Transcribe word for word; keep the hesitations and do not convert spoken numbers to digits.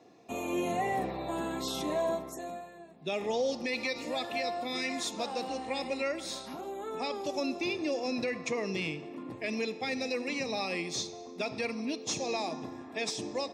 The road may get rocky at times, but the two travelers have to continue on their journey and will finally realize that their mutual love has brought